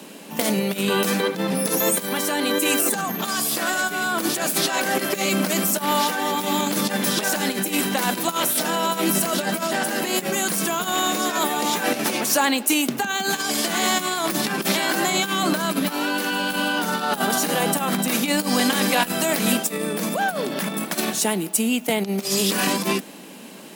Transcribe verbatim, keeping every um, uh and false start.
than me. My shiny teeth so awesome, just like your favorite song. My shiny teeth that blossom, so they're grown to be real strong. My shiny teeth, I love them, and they all love me. Or should I talk to you when I've got thirty-two? Woo! Shiny teeth and me.